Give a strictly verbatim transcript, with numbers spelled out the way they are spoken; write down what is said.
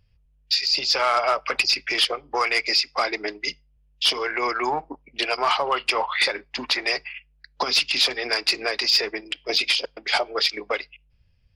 si si sa participation boo nekkee si parlement bi so loolu dina ma xaw a jox xel tuuti ne constitution in nineteen ninety-seven constitution bi xam nga si lu bari